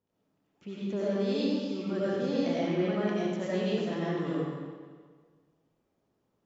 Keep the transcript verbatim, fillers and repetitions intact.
Peter Lee Hubert Hill and Raymond Anthony Fernando